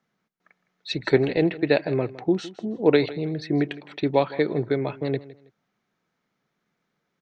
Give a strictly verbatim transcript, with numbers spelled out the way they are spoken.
Sie können entweder einmal pusten oder ich nehme Sie mit auf die Wache und wir machen eine